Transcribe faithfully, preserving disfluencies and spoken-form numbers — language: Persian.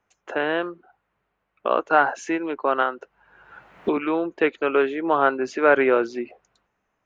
تم را تحصیل می کنند: علوم، تکنولوژی، مهندسی و ریاضی.